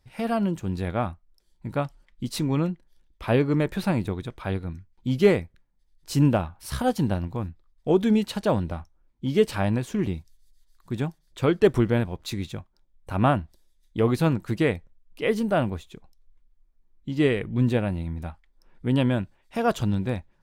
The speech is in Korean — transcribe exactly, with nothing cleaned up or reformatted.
해라는 존재가, 그러니까 이 친구는 밝음의 표상이죠. 그죠? 밝음. 이게 진다, 사라진다는 건 어둠이 찾아온다. 이게 자연의 순리. 그죠? 절대 불변의 법칙이죠. 다만 여기선 그게 깨진다는 것이죠. 이게 문제라는 얘기입니다. 왜냐하면 해가 졌는데